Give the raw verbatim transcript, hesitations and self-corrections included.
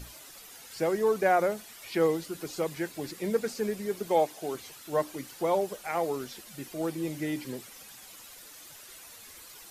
Cellular data shows that the subject was in the vicinity of the golf course roughly twelve hours before the engagement.